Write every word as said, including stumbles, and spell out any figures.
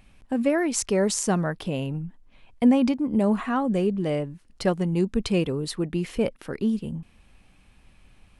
A very scarce summer came, and they didn't know how they'd live till the new potatoes would be fit for eating.